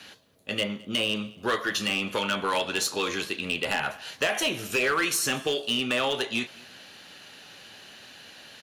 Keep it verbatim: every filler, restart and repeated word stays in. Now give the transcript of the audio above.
and then name, brokerage name, phone number, all the disclosures that you need to have. That's a very simple email that you